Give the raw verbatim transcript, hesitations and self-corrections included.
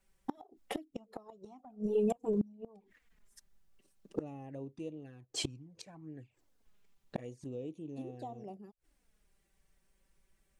Click cho coi giá bao nhiêu, giá bao nhiêu. Là đầu tiên là chín trăm này. Cái dưới thì là chín trăm là hả?